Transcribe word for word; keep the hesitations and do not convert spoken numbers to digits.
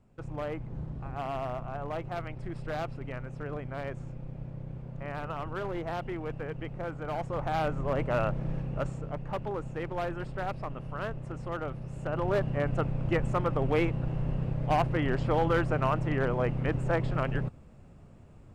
just like uh, I like having two straps again. It's really nice, and I'm really happy with it because it also has like a, a, a couple of stabilizer straps on the front to sort of settle it and to get some of the weight off of your shoulders and onto your like midsection on your